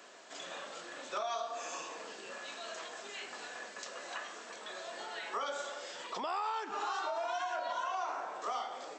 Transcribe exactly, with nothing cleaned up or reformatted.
Stop. Brush. Come on.